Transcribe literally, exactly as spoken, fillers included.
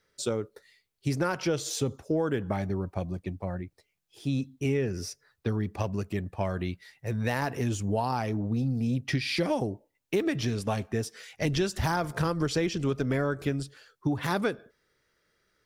So he's not just supported by the Republican Party. He is the Republican Party. And that is why we need to show images like this and just have conversations with Americans who haven't